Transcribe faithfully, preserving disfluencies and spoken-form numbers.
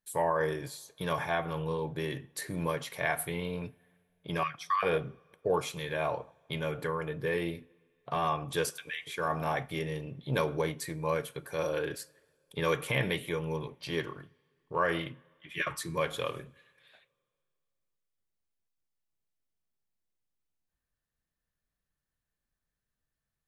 far as, you know, having a little bit too much caffeine. You know, I try to portion it out, you know, during the day, um, just to make sure I'm not getting, you know, way too much because, you know, it can make you a little jittery, right? If you have too much of it.